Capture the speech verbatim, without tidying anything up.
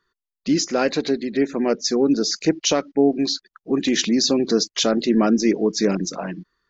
Dies leitete die Deformation des Kiptschak-Bogens und die Schließung des Chanty-Mansi-Ozeans ein.